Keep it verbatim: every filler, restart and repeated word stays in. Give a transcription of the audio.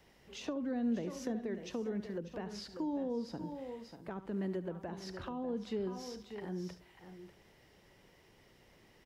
children. They sent their children to the best schools and got them into the best colleges. And